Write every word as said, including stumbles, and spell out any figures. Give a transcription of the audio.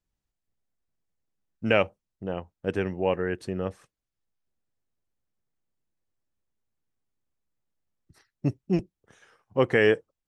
No, no, I didn't water it enough. Okay,